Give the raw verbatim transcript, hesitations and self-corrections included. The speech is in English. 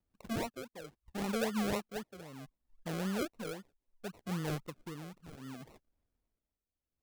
Markers have plenty of morphal forms, and in your case, it's the most of human kindness.